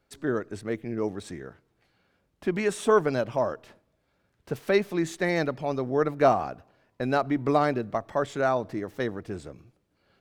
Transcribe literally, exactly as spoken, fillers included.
Spirit is making you overseer. To be a servant at heart, to faithfully stand upon the Word of God and not be blinded by partiality or favoritism,